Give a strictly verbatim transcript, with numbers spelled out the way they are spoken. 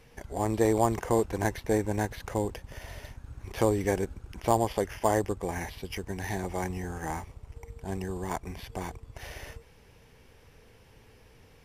One day one coat, the next day the next coat, until you get it. It's almost like fiberglass that you're going to have on your uh, on your rotten spot.